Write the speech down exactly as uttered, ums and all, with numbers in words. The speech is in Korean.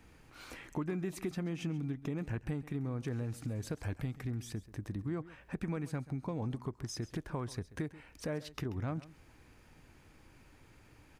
골든디스크에 참여해주시는 분들께는 달팽이 크림 원조 엘란스나에서 달팽이 크림 세트 드리고요. 해피머니 상품권 원두커피 세트, 타월 세트, 쌀 십 킬로그램